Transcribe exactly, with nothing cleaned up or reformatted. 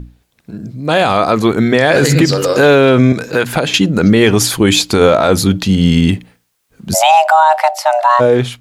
Naja, also im Meer, es gibt ähm, verschiedene Meeresfrüchte, also die Seegurke zum Beispiel.